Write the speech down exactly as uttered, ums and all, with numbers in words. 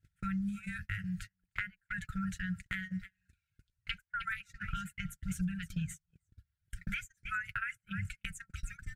for new and adequate content and exploration of its possibilities. This is why I think it's important